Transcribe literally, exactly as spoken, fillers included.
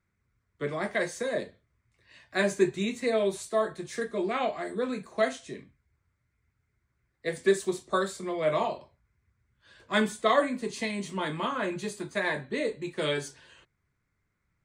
But like I said, as the details start to trickle out, I really question if this was personal at all. I'm starting to change my mind just a tad bit because